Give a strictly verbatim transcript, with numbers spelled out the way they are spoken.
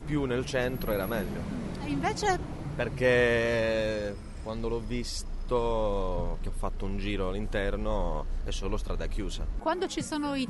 più nel centro era meglio. E invece? Perché quando l'ho visto, che ho fatto un giro all'interno, è solo strada chiusa. Quando ci sono i